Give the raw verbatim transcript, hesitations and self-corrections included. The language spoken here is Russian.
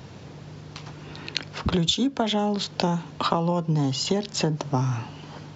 включи пожалуйста холодное сердце два